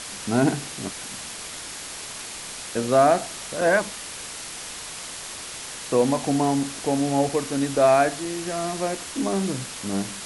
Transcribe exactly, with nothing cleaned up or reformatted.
né? Exato. É, toma como uma, como uma oportunidade e já vai acostumando, né?